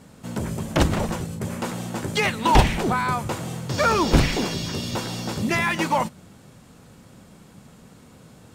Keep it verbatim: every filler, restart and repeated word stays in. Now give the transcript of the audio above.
Get lost, pal! Dude! Now you're gonna